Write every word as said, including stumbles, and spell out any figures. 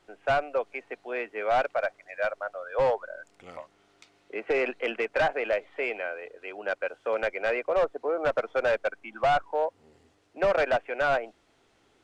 pensando qué se puede llevar para generar mano de obra. Claro. Es el, el detrás de la escena de, de una persona que nadie conoce, puede ser una persona de perfil bajo, no relacionada